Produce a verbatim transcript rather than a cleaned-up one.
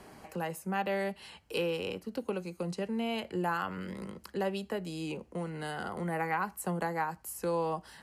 Black Lives Matter e tutto quello che concerne la, la vita di un, una ragazza, un ragazzo